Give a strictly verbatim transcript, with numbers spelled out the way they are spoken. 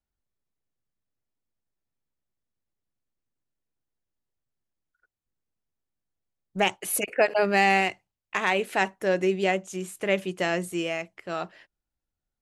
Beh, secondo me hai fatto dei viaggi strepitosi, ecco.